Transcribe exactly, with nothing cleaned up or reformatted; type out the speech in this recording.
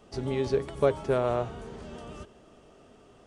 Music, but uh,